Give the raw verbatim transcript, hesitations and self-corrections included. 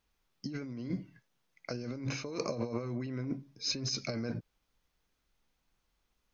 Even me, I haven't thought of other women since I met